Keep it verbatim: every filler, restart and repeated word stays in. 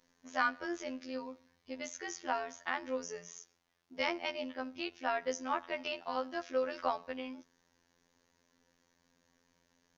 Examples include hibiscus flowers and roses. Then an incomplete flower does not contain all the floral components.